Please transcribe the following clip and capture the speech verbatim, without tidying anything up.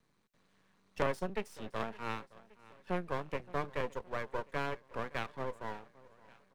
在新的時代下，香港定當繼續為國家改革開放